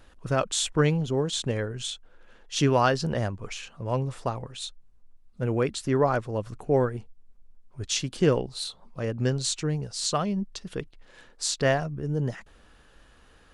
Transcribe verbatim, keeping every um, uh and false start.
Without springs or snares, she lies in ambush among the flowers and awaits the arrival of the quarry, which she kills by administering a scientific stab in the neck.